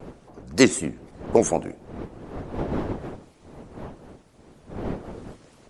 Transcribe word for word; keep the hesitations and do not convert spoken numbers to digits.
déçus, confondus.